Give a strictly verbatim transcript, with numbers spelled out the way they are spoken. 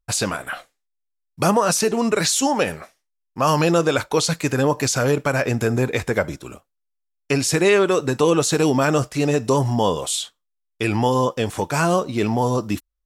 la semana. Vamos a hacer un resumen, más o menos, de las cosas que tenemos que saber para entender este capítulo. El cerebro de todos los seres humanos tiene dos modos, el modo enfocado y el modo difícil.